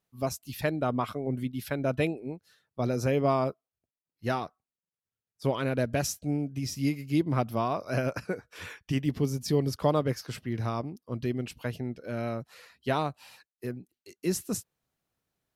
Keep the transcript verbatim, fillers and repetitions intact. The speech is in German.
was die Fender machen und wie die Fender denken, weil er selber, ja, so einer der besten, die es je gegeben hat, war, äh, die die Position des Cornerbacks gespielt haben. Und dementsprechend, äh, ja, äh, ist es